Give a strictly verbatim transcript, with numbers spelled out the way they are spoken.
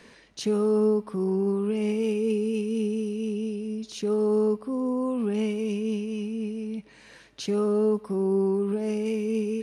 Chokure, chokure, chokure.